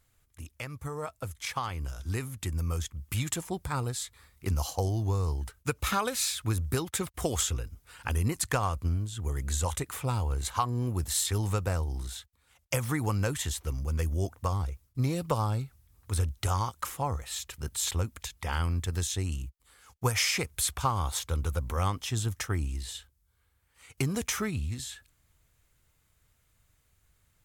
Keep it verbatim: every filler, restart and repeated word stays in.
The Emperor of China lived in the most beautiful palace in the whole world. The palace was built of porcelain, and in its gardens were exotic flowers hung with silver bells. Everyone noticed them when they walked by. Nearby was a dark forest that sloped down to the sea, where ships passed under the branches of trees. In the trees